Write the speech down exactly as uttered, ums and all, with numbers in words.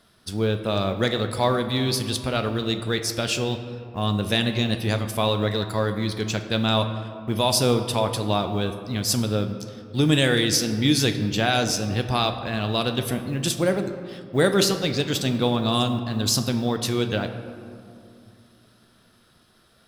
with uh, Regular Car Reviews, who just put out a really great special on the Vanagon. If you haven't followed Regular Car Reviews, go check them out. We've also talked a lot with, you know, some of the luminaries in music and jazz and hip hop and a lot of different, you know, just whatever, wherever something's interesting going on and there's something more to it that I